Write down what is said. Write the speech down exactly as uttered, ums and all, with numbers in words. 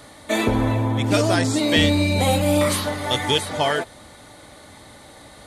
Because I spent a good part